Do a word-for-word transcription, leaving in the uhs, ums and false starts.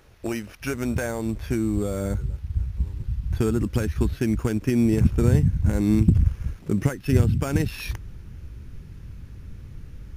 We've driven down to uh, to a little place called San Quentin yesterday and been practicing our Spanish.